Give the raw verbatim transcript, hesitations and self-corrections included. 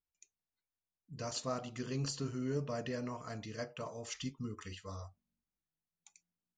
Das war die geringste Höhe, bei der noch ein direkter Aufstieg möglich war.